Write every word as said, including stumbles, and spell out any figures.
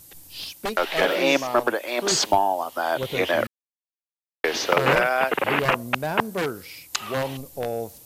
Speak okay, aim, remember to aim small on that unit. Okay, so that we are members one of